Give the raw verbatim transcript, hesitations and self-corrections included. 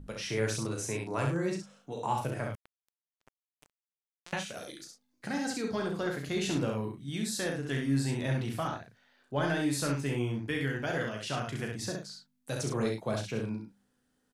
but share some of the same libraries will often have hash values. Can I ask you a point of clarification, though? You said that they're using M D five. Why not use something bigger and better like S H A two fifty-six? That's a great question.